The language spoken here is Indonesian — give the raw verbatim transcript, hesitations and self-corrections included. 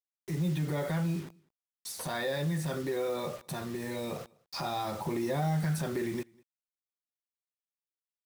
ini juga kan saya ini sambil sambil uh, kuliah kan sambil ini